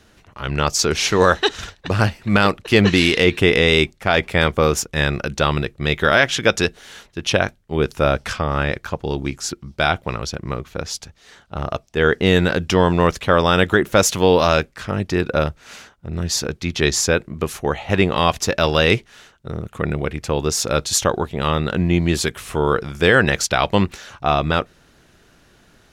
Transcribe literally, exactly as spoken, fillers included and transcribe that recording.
I'm not so sure, by Mount Kimby, a k a. Kai Campos and Dominic Maker. I actually got to, to chat with uh, Kai a couple of weeks back when I was at MoogFest uh, up there in Durham, North Carolina. Great festival. Uh, Kai did a, a nice uh, D J set before heading off to L A, Uh, according to what he told us, uh, to start working on new music for their next album. Uh, Mount